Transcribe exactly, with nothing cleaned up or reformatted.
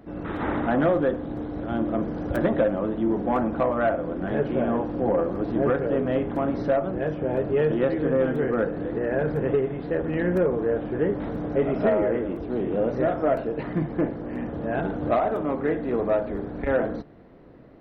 I know that, I'm, I'm, I think I know that you were born in Colorado in nineteen oh four. Right. Was your That's birthday right. May twenty-seventh? That's right, yes. So yesterday was your birthday. Yes, eighty-seven years old yesterday. eighty-three uh, years eighty-three, yeah, let's yeah. not rush it. Yeah. Well, I don't know a great deal about your parents.